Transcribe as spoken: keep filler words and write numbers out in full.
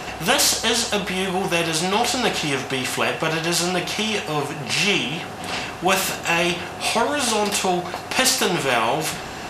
This is a bugle that is not in the key of B flat, but it is in the key of G with a horizontal piston valve